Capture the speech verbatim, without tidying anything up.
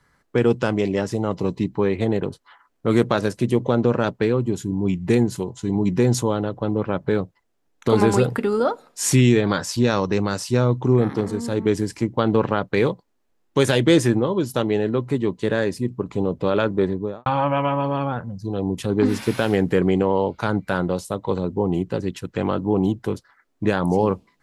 pero también le hacen a otro tipo de géneros. Lo que pasa es que yo cuando rapeo, yo soy muy denso, soy muy denso, Ana, cuando rapeo. Como Entonces, muy eh, crudo. sí, demasiado, demasiado crudo. Entonces hay Ah, veces que cuando rapeo, pues hay veces, ¿no? Pues también es lo que yo quiera decir, porque no todas las veces voy a... ah, va, va, va, va, va, no, sino hay muchas veces que también termino cantando hasta cosas bonitas, he hecho temas bonitos de sí. amor.